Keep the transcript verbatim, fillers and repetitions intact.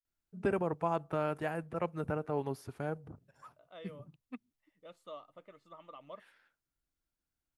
ضرب أربعة ده يعني ضربنا تلاتة ونص فاهم. ايوه. يا اسطى فاكر الاستاذ محمد عمار؟